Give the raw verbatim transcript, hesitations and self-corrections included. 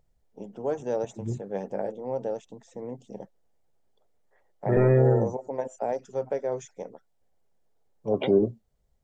E duas delas têm que ser verdade e uma delas tem que ser mentira. Aí eu vou, eu Hum, vou começar e tu vai pegar o esquema, tá bom? ok.